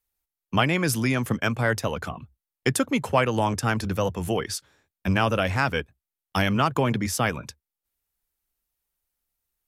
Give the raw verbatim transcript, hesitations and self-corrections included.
My name is Liam from Empire Telecom. It took me quite a long time to develop a voice, and now that I have it, I am not going to be silent.